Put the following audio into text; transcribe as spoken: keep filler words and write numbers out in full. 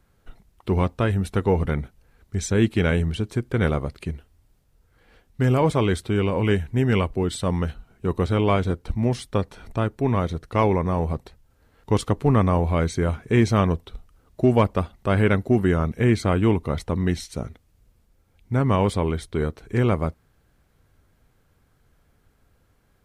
Tuhatta ihmistä kohden, missä ikinä ihmiset sitten elävätkin. Meillä osallistujilla oli nimilapuissamme joko sellaiset mustat tai punaiset kaulanauhat, koska punanauhaisia ei saanut kuvata tai heidän kuviaan ei saa julkaista missään. Nämä osallistujat elävät